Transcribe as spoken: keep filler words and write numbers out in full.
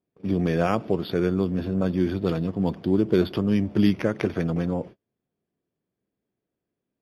de humedad por ser en los meses más lluviosos del año como octubre, pero esto no implica que el fenómeno